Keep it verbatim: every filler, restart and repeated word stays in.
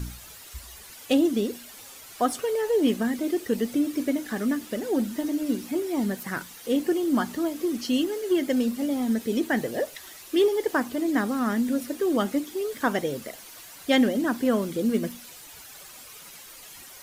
එහිදී ඔස්ට්‍රේලියාවේ විවාදයට තුඩු දී තිබෙන කරුණක් වන උද්ගමනයේ ඉහළ යෑම සහ ඒ තුලින් මතුව ඇති ජීවන වියදම ඉහළ යෑම පිළිබඳව මීළඟට පත්වන නව ආණ්ඩුව සතු වගකීම් කවරේද යනුවෙන් අපි ඔවුන්ගෙන් විමසමු.